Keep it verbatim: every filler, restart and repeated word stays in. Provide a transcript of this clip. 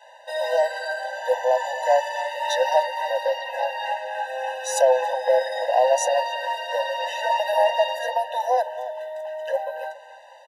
yang dilakukan pencegahan terhadap Tuhan. Saul kembali beralasan bahwa dia mendengarkan firman Tuhan dan begitu